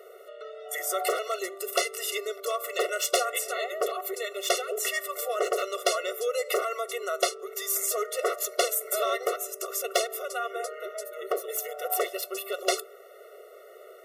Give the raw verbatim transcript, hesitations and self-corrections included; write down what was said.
Dieser Kerl, man lebte friedlich in einem Dorf in einer Stadt. In einem Dorf in einer Stadt? Okay, von vorne dann nochmal, er wurde Kalmar genannt. Und diesen sollte er zum Besten tragen. Das ist doch sein Rapvername. Es wird erzählt, er spricht kein Hoch.